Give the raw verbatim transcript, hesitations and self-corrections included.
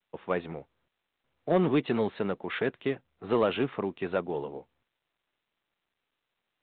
возьму». Он вытянулся на кушетке, заложив руки за голову.